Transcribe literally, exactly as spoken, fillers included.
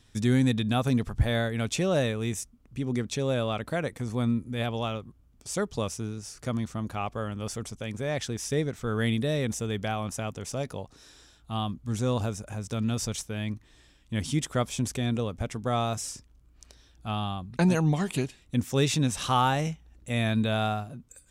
doing. They did nothing to prepare. You know, Chile, at least people give Chile a lot of credit because when they have a lot of surpluses coming from copper and those sorts of things, they actually save it for a rainy day, and so they balance out their cycle. Um, Brazil has has done no such thing. You know, huge corruption scandal at Petrobras. Um, and their market. Inflation is high, and uh,